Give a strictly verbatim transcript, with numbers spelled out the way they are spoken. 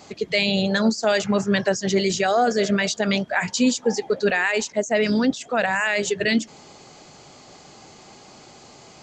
que tem não só as movimentações religiosas, mas também artísticos e culturais, recebe muitos corais de grande